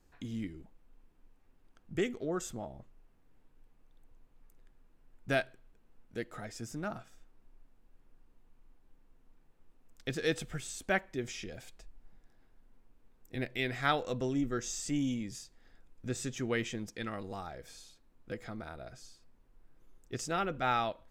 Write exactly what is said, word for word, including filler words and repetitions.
you, big or small, that that Christ is enough. It's it's a perspective shift in in how a believer sees the situations in our lives that come at us. It's not about